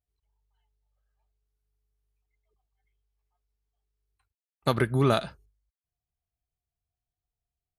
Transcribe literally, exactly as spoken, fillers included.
Pabrik gula.